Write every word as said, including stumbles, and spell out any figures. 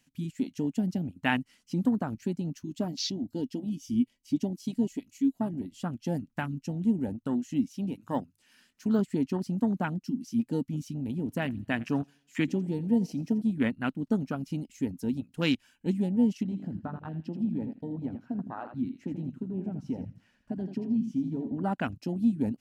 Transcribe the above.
批雪州战将名单，行动党确定出战十五个州议席，其中七个选区换人上阵，当中六人都是新脸孔。除了雪州行动党主席戈宾辛没有在名单中，雪州原任行政议员拿督邓庄钦选择隐退，而原任雪里肯邦安州议员欧阳汉华也确定退位让贤。他的州议席由乌拉港州议员